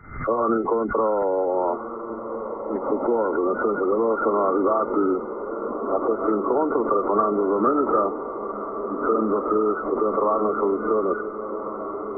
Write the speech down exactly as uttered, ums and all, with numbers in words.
È un incontro infruttuoso, nel senso che loro sono arrivati a questo incontro telefonando domenica dicendo che si poteva trovare una soluzione